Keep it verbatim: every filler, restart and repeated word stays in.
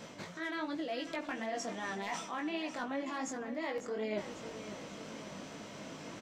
ஆனால் அவங்க வந்து லைட்டாக பண்ணதாக சொல்கிறாங்க. உடனே கமல்ஹாசன் வந்து அதுக்கு ஒரு